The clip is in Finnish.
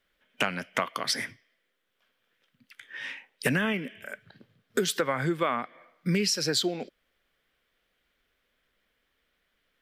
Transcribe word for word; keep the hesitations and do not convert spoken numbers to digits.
tänne takaisin. Ja näin, ystävä hyvä, missä se sun